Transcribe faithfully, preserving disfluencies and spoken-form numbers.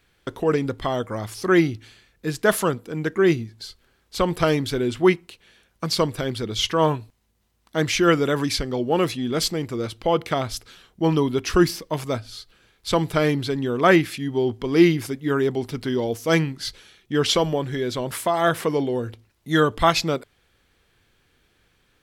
according to paragraph three, is different in degrees. Sometimes it is weak, and sometimes it is strong. I'm sure that every single one of you listening to this podcast will know the truth of this. Sometimes in your life you will believe that you're able to do all things. You're someone who is on fire for the Lord. You're passionate.